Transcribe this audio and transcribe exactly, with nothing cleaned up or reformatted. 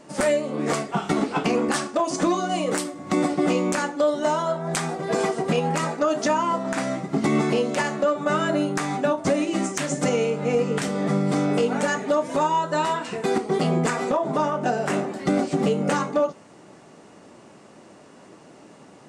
Ain't got no schooling, ain't got no love, ain't got no job, ain't got no money, no place to stay. Ain't got no father, ain't got no mother, ain't got no